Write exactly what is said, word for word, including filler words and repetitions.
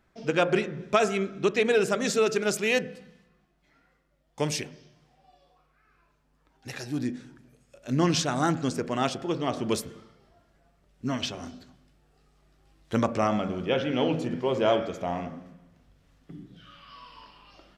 da ga pazim do te mjere da sam mislio da će me naslijediti. Komšija. Nekad ljudi nonšalantno se ponašaju, pogotovo nas u Bosni. Nonšalantno. Prema pravima ljudi. Ja živim na ulici gdje prolaze auto stalno.